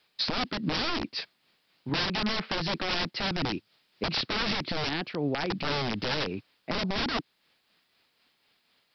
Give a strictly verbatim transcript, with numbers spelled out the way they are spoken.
Sleep at night. Regular physical activity. Exposure to natural light during the day. And avoid